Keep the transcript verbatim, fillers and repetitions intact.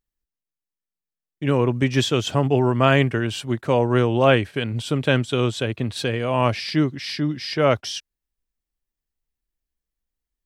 You know, it'll be just those humble reminders we call real life. And sometimes those I can say, oh, shoot, shoot, shucks.